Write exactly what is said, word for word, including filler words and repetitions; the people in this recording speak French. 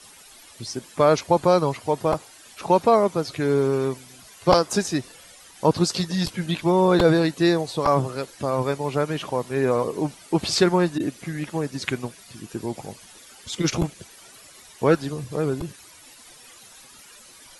Je sais pas, je crois pas, non, je crois pas. Je crois pas, hein, parce que, enfin, tu sais, c'est entre ce qu'ils disent publiquement et la vérité, on saura vra- pas vraiment jamais, je crois. Mais euh, o- officiellement et di- publiquement, ils disent que non, qu'ils étaient pas au courant. Ce que je trouve. Ouais, dis-moi. Ouais, vas-y.